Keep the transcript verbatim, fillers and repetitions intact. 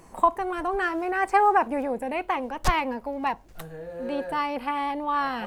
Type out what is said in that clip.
คบกันมาต้องนานไม่น่าเชื่อว่าแบบอยู่ๆจะได้แต่งก็แต่งอะกูแบบดีใจแทนว่ะ